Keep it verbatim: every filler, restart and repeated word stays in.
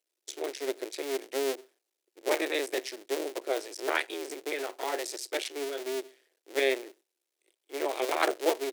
just want you to continue to do what it is that you do, because it's not easy being an artist, especially when we, when, you know, a lot of what we